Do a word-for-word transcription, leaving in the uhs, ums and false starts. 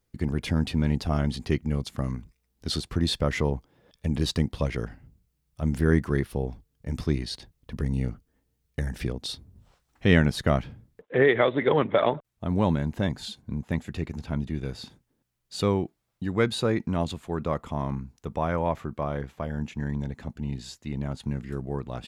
you can return to many times and take notes from. This was pretty special and a distinct pleasure. I'm very grateful and pleased to bring you Aaron Fields. Hey, Aaron, it's Scott. Hey, how's it going, pal? I'm well, man. Thanks. And thanks for taking the time to do this. So your website, nozzle forward dot com, the bio offered by Fire Engineering that accompanies the announcement of your award last